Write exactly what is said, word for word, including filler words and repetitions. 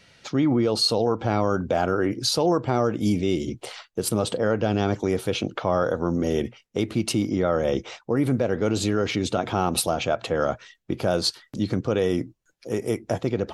three-wheel solar-powered battery, solar-powered E V. It's the most aerodynamically efficient car ever made, A P T E R A. Or even better, go to zero shoes dot com slash Aptera, because you can put a, a, a I think it